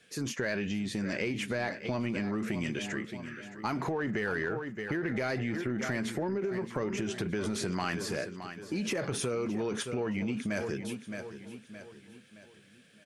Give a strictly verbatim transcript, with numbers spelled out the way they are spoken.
and strategies in the H V A C, plumbing, and roofing industry. I'm Corey Barrier, here to guide you through transformative approaches to business and mindset. Each episode will explore unique methods